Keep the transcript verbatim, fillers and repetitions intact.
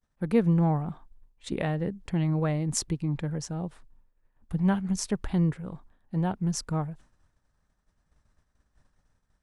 Forgive Nora," she added, turning away and speaking to herself, "but not Mister Pendrell, and not Miss Garth."